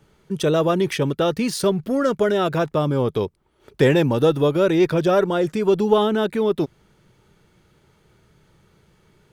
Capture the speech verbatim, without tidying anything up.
ચલાવવાની ક્ષમતાથી સંપૂર્ણપણે આઘાત પામ્યો હતો. તેણે મદદ વગર એક હજાર માઈલથી વધુ વાહન હાંક્યું હતું.